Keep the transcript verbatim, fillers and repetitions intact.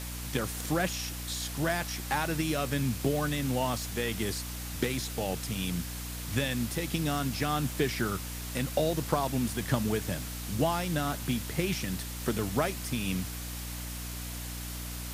They're fresh, scratch out of the oven, born in Las Vegas baseball team, than taking on John Fisher and all the problems that come with him. Why not be patient for the right team